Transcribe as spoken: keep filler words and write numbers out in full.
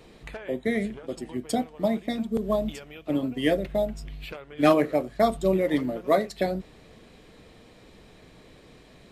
Okay, but if you tap my hand with one, and on the other hand, now I have half dollar in my right hand,